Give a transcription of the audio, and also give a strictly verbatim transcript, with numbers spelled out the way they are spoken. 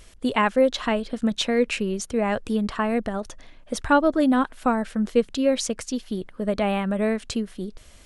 The average height of mature trees throughout the entire belt is probably not far from fifty or sixty feet with a diameter of two feet.